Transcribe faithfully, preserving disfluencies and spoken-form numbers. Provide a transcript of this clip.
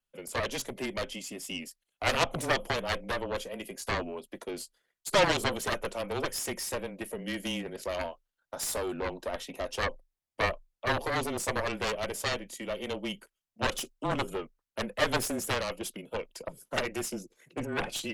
So I just completed my G C S Es. And up until that point, I'd never watched anything Star Wars because Star Wars, obviously, at the time, there was like six, seven different movies, and it's like, oh, that's so long to actually catch up. But I was in the summer holiday, I decided to, like, in a week, watch all of them. And ever since then, I've just been hooked. I'm like, this is, this is actually